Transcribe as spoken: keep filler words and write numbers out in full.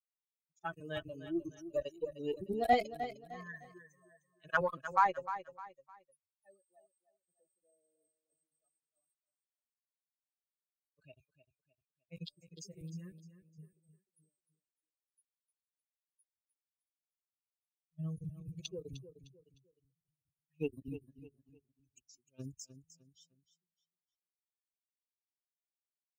trying to let them lose, but it's good. And I want to fight them. Fight them. Fight them. Fight them. Okay. Okay. Okay. Thank you for saying that. I don't want to kill you. I hate you. I hate you.